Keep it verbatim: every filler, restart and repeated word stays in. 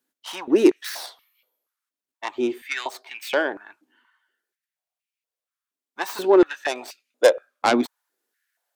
he weeps and he feels concern. This is one of the things that I was